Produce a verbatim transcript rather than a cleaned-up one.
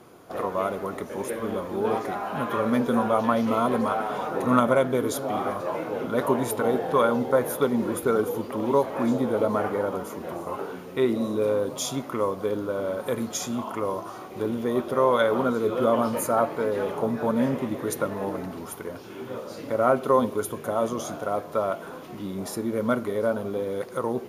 trovare qualche posto di lavoro che naturalmente non va mai male, ma non avrebbe respiro. L'ecodistretto è un pezzo dell'industria del futuro, quindi della Marghera del futuro, e il ciclo del riciclo del vetro è una delle più avanzate componenti di questa nuova industria. Peraltro in questo caso si tratta di inserire Marghera nelle rotte